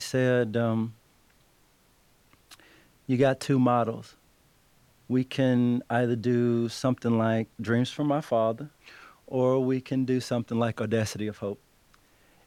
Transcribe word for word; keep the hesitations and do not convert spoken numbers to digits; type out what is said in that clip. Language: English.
said, um, you got two models. We can either do something like Dreams from My Father, or we can do something like Audacity of Hope.